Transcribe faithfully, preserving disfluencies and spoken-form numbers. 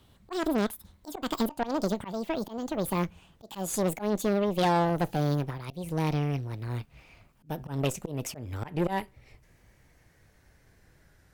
What happens next is Rebecca ends up throwing an engagement party for Ethan and Teresa because she was going to reveal the thing about Ivy's letter and whatnot. But Gwen basically makes her not do that.